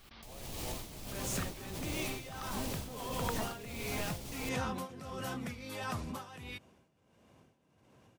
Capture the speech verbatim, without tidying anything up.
Maria, ti amo, Nora mia, Maria.